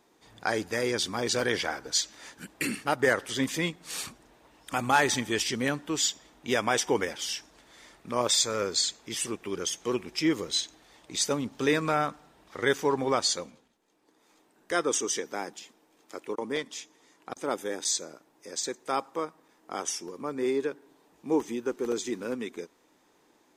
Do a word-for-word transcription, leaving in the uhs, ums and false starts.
a ideias mais arejadas. Abertos, enfim, a mais investimentos e a mais comércio. Nossas estruturas produtivas estão em plena reformulação. Cada sociedade, naturalmente, atravessa essa etapa à sua maneira, movida pelas dinâmicas